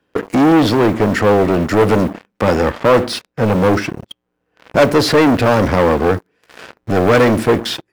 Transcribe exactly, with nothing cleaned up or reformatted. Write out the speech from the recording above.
are easily controlled and driven by their hearts and emotions. At the same time, however, the wedding fix